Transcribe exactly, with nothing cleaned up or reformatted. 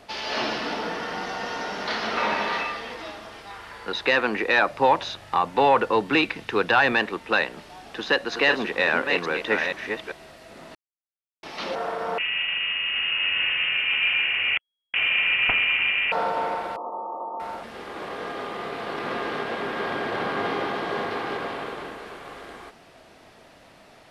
The scavenge air ports are bored oblique to a diametal plane to set the scavenge air in rotation.